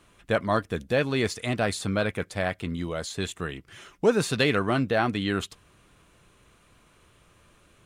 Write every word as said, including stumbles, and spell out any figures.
that marked the deadliest anti-Semitic attack in U S history. With us today to run down the year's